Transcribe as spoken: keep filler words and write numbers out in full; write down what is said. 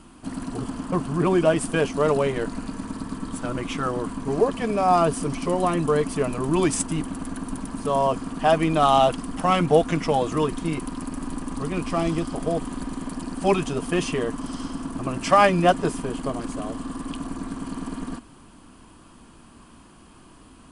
a really nice fish right away here. Just gotta make sure we're, we're working uh, some shoreline breaks here, and they're really steep. So having uh, prime boat control is really key. We're gonna try and get the whole footage of the fish here. I'm gonna try and net this fish by myself.